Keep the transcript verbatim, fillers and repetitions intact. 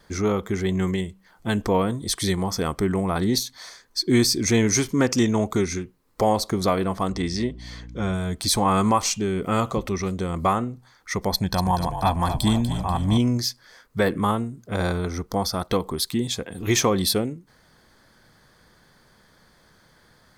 joueurs que je vais nommer un pour un. Excusez-moi, c'est un peu long la liste. Je vais juste mettre les noms que je pense que vous avez dans Fantasy, euh, qui sont à un match de un contre jaune d'un ban. Je pense notamment à, à McGinn, à Mings, Veltman, euh, je pense à Tarkowski, Richarlison.